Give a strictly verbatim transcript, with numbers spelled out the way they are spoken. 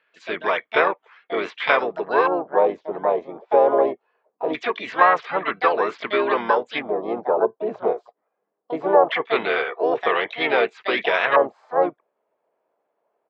Sir Black Belt, who has travelled the world, raised an amazing family, and he took his last hundred dollars to build a multi-million dollar business. He's an entrepreneur, author and keynote speaker, and I'm so